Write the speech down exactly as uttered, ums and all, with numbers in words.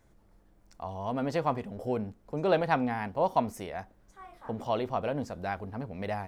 อ๋อมันไม่ใช่ความผิดของคุณคุณก็เลยไม่ทำงานเพราะว่าคอมเสียใช่ค่ะผมขอรีพอร์ตไปแล้วหนึ่งสัปดาห์คุณทำให้ผมไม่ได้